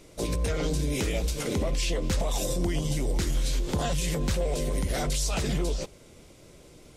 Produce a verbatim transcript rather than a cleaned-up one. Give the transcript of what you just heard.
конкретно, вообще похую, вообще похуй, абсолютно.